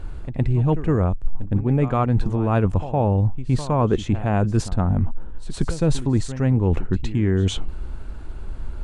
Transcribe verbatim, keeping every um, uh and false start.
and he helped her up, and when they got into the light of the hall, he saw that she had, this time, successfully strangled her tears.